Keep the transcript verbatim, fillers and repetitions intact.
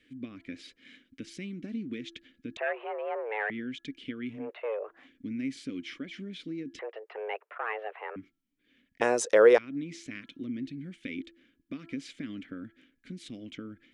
Bacchus, the same that he wished the Tyrrhenian mariners to carry him to, when they so treacherously attempted to make prize of him. As Ariadne sat lamenting her fate, Bacchus found her, consoled her,